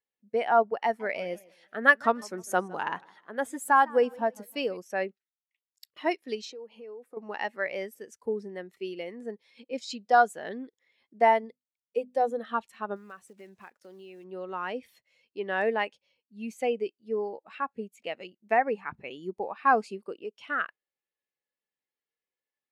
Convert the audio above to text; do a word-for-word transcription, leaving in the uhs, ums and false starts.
bitter, whatever it is, and that comes from somewhere, and that's a sad way for her to feel. So hopefully she'll heal from whatever it is that's causing them feelings, and if she doesn't, then it doesn't have to have a massive impact on you and your life. You know, like, you say that you're happy together, very happy, you bought a house, you've got your cat.